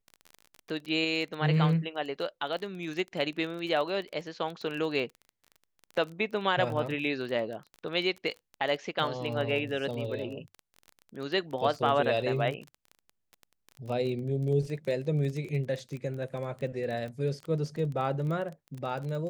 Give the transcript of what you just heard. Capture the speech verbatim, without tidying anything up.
तो ये तुम्हारे हम्म। काउंसलिंग वाले, तो अगर तुम म्यूजिक थेरेपी में भी जाओगे और ऐसे सॉन्ग सुन लोगे तब भी तुम्हारा हाँ बहुत हाँ। रिलीज हो जाएगा, तुम्हें ये ते- अलग से काउंसलिंग वगैरह की हाँ जरूरत नहीं समझ गया मैं। पड़ेगी। म्यूजिक तो बहुत पावर सोचो यार, रखता है ये भाई। भाई म्यू, म्यूजिक पहले तो म्यूजिक इंडस्ट्री के अंदर कमा के दे रहा है, फिर उसके बाद उसके बाद में बाद में वो